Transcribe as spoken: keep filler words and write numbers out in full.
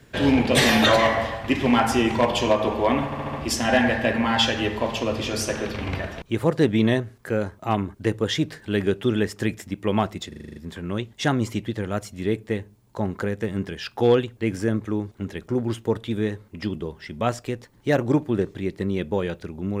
Túlmutatunk a diplomáciai kapcsolatokon, hiszen rengeteg más egyéb kapcsolat is összeköt minket. E foarte bine că am depășit legăturile strict diplomatice dintre noi și am instituit relații directe, concrete între școli, de exemplu, între cluburi sportive, judo și basket, iar grupul de prietenie Boia Târgu Mureș